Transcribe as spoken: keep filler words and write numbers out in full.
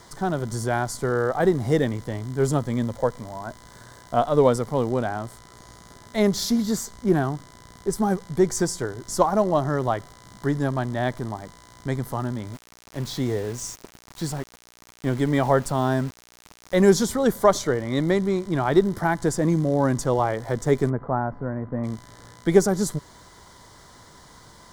It's kind of a disaster. I didn't hit anything. There's nothing in the parking lot. Uh, otherwise, I probably would have. And she just, you know, it's my big sister. So I don't want her, like, breathing down my neck and, like, making fun of me. And she is. She's like, you know, giving me a hard time. And it was just really frustrating. It made me, you know, I didn't practice anymore until I had taken the class or anything, because I just